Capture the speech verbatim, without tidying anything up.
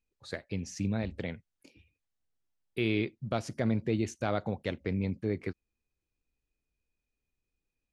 o sea, encima del tren. Eh, básicamente ella estaba como que al pendiente de que